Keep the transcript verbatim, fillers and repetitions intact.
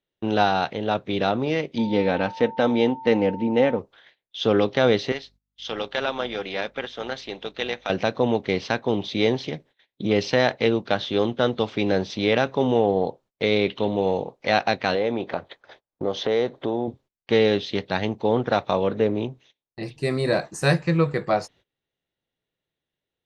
en la, en la pirámide y llegar a ser también tener dinero. Solo que a veces, solo que a la mayoría de personas siento que le falta como que esa conciencia y esa educación tanto financiera como, eh, como a- académica. No sé tú que si estás en contra, a favor de mí. Es que mira, ¿sabes qué es lo que pasa?